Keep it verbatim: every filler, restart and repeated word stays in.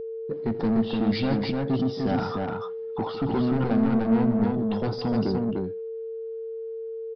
est à Monsieur Jacques Pélissard, pour soutenir l'amendement numéro trois cent deux.